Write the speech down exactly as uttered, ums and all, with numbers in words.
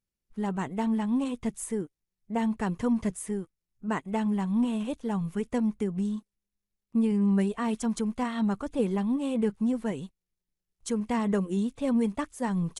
Là bạn đang lắng nghe thật sự, đang cảm thông thật sự, bạn đang lắng nghe hết lòng với tâm từ bi. Nhưng mấy ai trong chúng ta mà có thể lắng nghe được như vậy? Chúng ta đồng ý theo nguyên tắc rằng